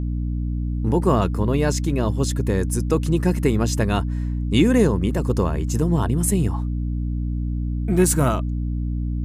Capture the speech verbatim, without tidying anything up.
僕はこの屋敷が欲しくてずっと気にかけていましたが、幽霊を見たことは一度もありませんよ。ですが